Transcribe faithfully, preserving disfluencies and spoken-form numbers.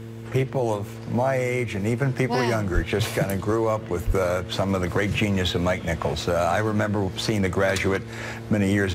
People of my age and even people wow. younger just kind of grew up with uh, some of the great genius of Mike Nichols. Uh, I remember seeing The Graduate many years